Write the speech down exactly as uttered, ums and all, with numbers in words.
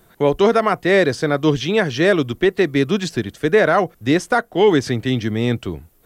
O autor da matéria, senador Jim Argelo, do P T B do Distrito Federal, destacou esse entendimento.